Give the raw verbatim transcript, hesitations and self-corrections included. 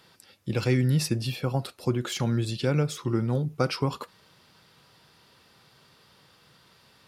Il réunit ses différentes productions musicales sous le nom Patchwork.